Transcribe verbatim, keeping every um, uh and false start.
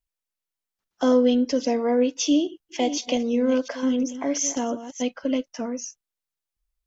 Owing to their rarity, Vatican euro coins are sought by collectors.